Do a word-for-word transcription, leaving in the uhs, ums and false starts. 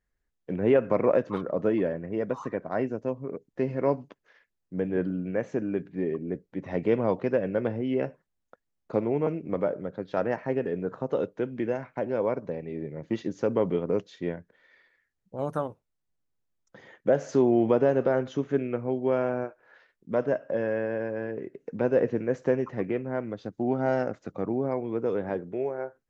ان هي اتبرأت من القضيه، يعني هي بس كانت عايزه ته- تهرب من الناس اللي ب... اللي بتهاجمها وكده، انما هي قانونا ما, بق... ما كانش عليها حاجه، لان الخطأ الطبي ده حاجه وارده، يعني ما فيش انسان ما بيغلطش يعني. اه طبعا. بس وبدأنا بقى نشوف ان هو بدأ آه، بدأت الناس تاني تهاجمها، اما شافوها افتكروها وبدأوا يهاجموها.